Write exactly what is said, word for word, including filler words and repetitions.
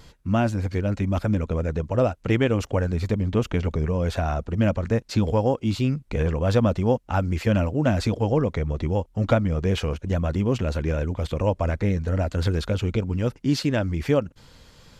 más decepcionante imagen de lo que va de temporada. Primeros cuarenta y siete minutos, que es lo que duró esa primera parte, sin juego y sin, que es lo más llamativo, ambición alguna, sin juego, lo que motivó un cambio de esos llamativos, la salida de Lucas Torró para que entrara tras el descanso Iker Muñoz, y sin ambición.